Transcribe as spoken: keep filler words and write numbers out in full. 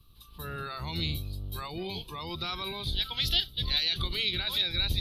for our homie Raul, Raul Davalos. ¿Ya comiste? Ya, ya comí, gracias, gracias.